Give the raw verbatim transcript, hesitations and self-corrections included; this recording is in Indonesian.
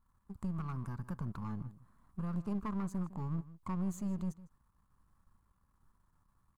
terbukti melanggar ketentuan. Beralih ke informasi hukum, Komisi Yudisial